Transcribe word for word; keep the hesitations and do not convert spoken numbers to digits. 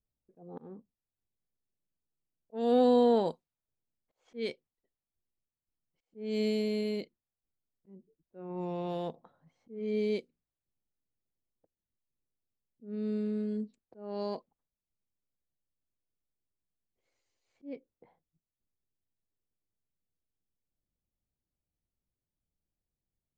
かな。おお。ししえっと、しうーんとし